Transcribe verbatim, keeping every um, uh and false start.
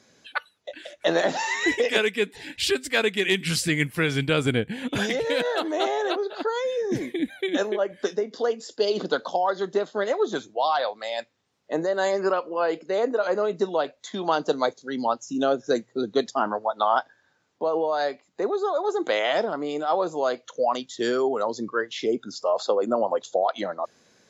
And then gotta get shit's got to get interesting in prison, doesn't it? Like, yeah, man, it was crazy. And like they played spades, but their cards are different. It was just wild, man. And then I ended up like they ended up. I only did like two months out of my three months. You know, it's like it was a good time or whatnot. But like they was it wasn't bad. I mean, I was like twenty-two and I was in great shape and stuff. So like no one like fought you or nothing.